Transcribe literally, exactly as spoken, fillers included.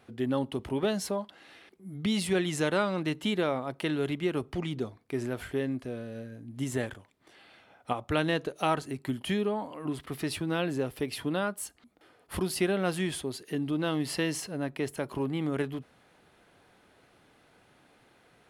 de Nantes-Province, visualizaran de tira aquella riviera pulida, que es l'afluente d'Isère. A Planet Arts et Culture, los professionals i afeccionats frunciran les usos en donar un sens en aquest acrònim reductiu.